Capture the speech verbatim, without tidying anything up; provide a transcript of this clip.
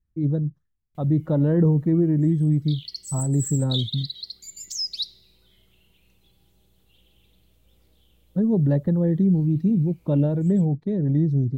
Even अभी coloured होके भी रिलीज हुई थी हाल ही फिलहाल में। भाई वो black and white he movie थी, वो कलर में होके रिलीज हुई थी।